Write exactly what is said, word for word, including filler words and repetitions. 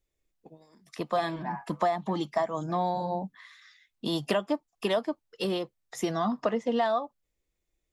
que puedan, que puedan publicar o no. Y creo que, creo que eh, si no vamos por ese lado,